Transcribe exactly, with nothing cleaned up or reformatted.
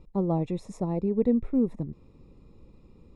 A larger society would improve them.